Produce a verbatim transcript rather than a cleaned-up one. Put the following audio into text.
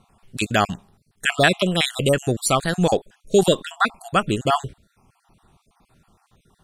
Biển động. Cảnh báo trong ngày và đêm mùng sáu tháng một, khu vực Đông Bắc của Bắc Biển Đông.